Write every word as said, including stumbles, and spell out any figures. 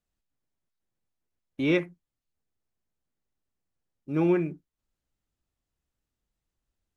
ي نون